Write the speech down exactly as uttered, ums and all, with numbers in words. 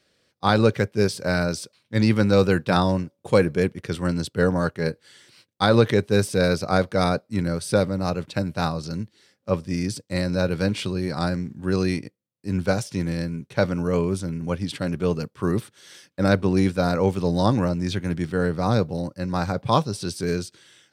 I look at this as, and even though they're down quite a bit because we're in this bear market, I look at this as I've got, you know, seven out of ten thousand of these, and that eventually I'm really investing in Kevin Rose and what he's trying to build at Proof. And I believe that over the long run, these are going to be very valuable. And my hypothesis is